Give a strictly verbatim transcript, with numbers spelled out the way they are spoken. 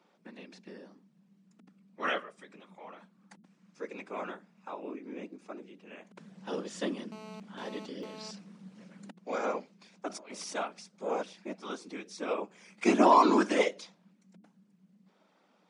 My name's Bill. Whatever, Freak in the Corner. Freak in the Corner, how will we be making fun of you today? I was singing. I did this. Well, that always sucks, but we have to listen to it, so get on with it!